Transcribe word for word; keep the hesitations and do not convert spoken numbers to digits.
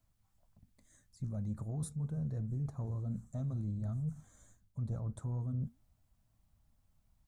Sie war die Großmutter der Bildhauerin Emily Young und der Autorin